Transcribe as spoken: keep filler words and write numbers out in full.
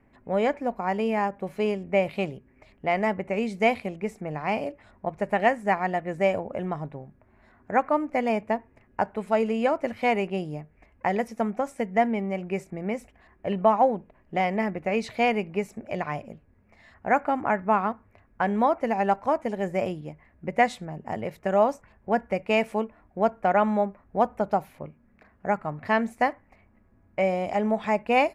ويطلق عليها طفيل داخلي لأنها بتعيش داخل جسم العائل وبتتغذى على غذائه المهضوم. رقم ثلاثة، الطفيليات الخارجية التي تمتص الدم من الجسم مثل البعوض لأنها بتعيش خارج جسم العائل. رقم أربعة، أنماط العلاقات الغذائية بتشمل الافتراس والتكافل والترمم والتطفل. رقم خمسة، المحاكاة